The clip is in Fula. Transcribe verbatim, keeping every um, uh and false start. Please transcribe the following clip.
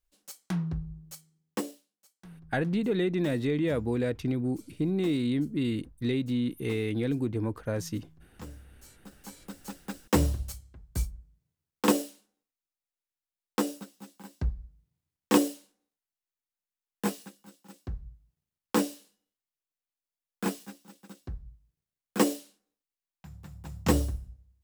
Ardiiɗo leydi Najeriya Bola Tinubu hinne yimɓe leydi e ñalngu demokrasi.